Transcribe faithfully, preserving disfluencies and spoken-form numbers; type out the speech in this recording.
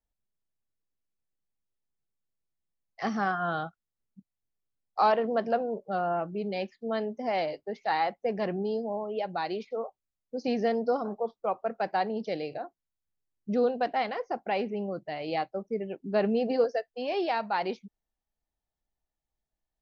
हाँ, और मतलब अ, अभी नेक्स्ट मंथ है तो शायद से गर्मी हो या बारिश हो, तो सीजन तो हमको प्रॉपर पता नहीं चलेगा। जून पता है ना, सरप्राइजिंग होता है, या तो फिर गर्मी भी हो सकती है या बारिश।